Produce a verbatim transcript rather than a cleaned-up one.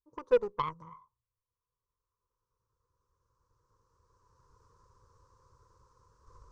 친구들이 많아.